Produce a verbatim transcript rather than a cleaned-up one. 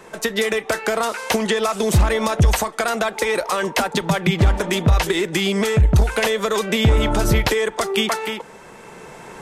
ਜਿਹੜੇ ਟੱਕਰਾਂ ਖੁੰਝੇ ਲਾ ਦੂੰ ਸਾਰੇ ਮਾਚੋ ਫੱਕਰਾਂ ਦਾ ਢੇਰ ਅਨਟੱਚ ਬਾਡੀ ਜੱਟ ਦੀ ਬਾਬੇ ਦੀ ਮੇਰ ਠੋਕਣੇ ਵਿਰੋਧੀ ਇਹੀ ਫਸੀ ਢੇਰ ਪੱਕੀ